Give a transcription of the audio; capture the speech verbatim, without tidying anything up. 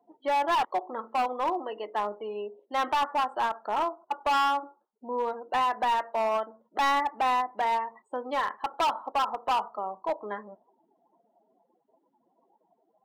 Jara cốc nạc phong nô mấy cái tàu gì Nam ba WhatsApp có Apa mua ba ba pon ba ba ba Sơn nhả hấp bò hấp bò hấp bò có cốc nàng